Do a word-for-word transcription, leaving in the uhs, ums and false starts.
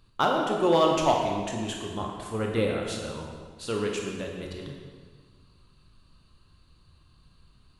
I want to go on talking to Miss Grammont for a day or so, Sir Richmond admitted.